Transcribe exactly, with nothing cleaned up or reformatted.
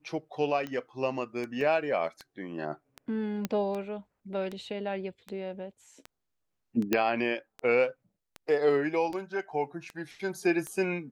çok kolay yapılamadığı bir yer ya artık dünya. Hmm, doğru. Böyle şeyler yapılıyor, evet. Yani e, e, öyle olunca korkunç bir film serisinin